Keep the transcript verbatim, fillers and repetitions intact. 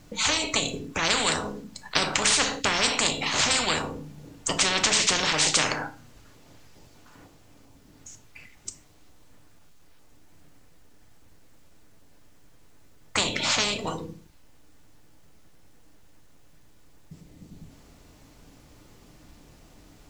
黑底白纹，而不是白底黑纹。你觉得这是真的还是假的？底黑纹。